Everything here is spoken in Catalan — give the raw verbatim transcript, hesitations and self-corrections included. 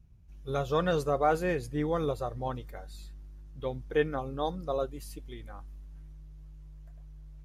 Les ones de base es diuen les harmòniques, d'on pren el nom de la disciplina.